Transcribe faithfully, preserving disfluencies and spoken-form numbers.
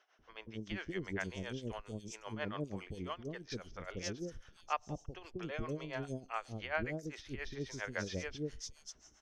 αμυντικές βιομηχανίες των Ηνωμένων Πολιτειών και της Αυστραλίας αποκτούν πλέον μια αδιάρρηκτη σχέση συνεργασίας